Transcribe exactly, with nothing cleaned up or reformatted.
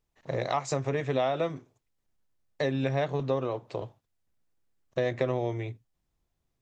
آه، احسن فريق في العالم اللي هياخد دوري الابطال، ايا كان هو مين.